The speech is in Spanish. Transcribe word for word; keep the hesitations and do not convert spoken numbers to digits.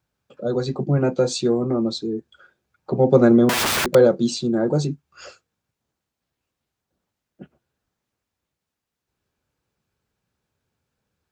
Algo así como de natación o no sé, como ponerme un para la piscina, algo así.